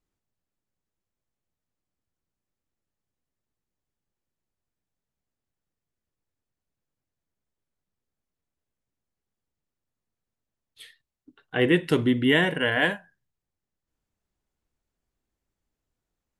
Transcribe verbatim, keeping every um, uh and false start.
Hai detto B B R, eh?